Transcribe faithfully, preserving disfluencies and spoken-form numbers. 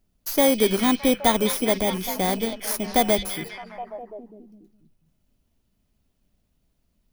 Seuils de grimper par-dessus la palissade sont abattus.